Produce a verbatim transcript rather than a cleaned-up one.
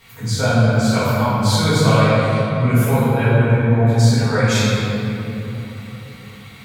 concerned with self-harm and suicide, you would have thought that there would have been more consideration